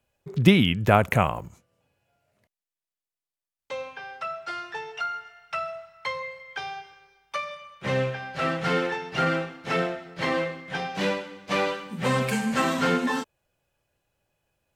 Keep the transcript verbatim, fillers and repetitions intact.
Deed dot com.